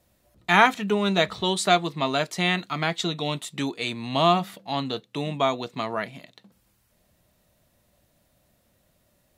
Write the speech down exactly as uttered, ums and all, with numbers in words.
After doing that close side with my left hand, I'm actually going to do a muff on the tumba with my right hand.